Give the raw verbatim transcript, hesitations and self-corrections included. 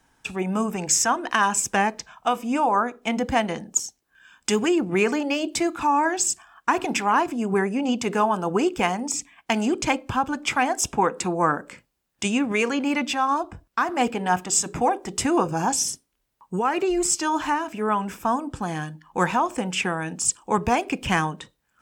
to removing some aspect of your independence. Do we really need two cars? I can drive you where you need to go on the weekends, and you take public transport to work. Do you really need a job? I make enough to support the two of us. Why do you still have your own phone plan or health insurance or bank account?